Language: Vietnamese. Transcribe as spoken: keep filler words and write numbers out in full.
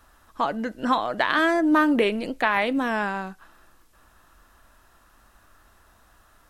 Họ họ đã mang đến những cái mà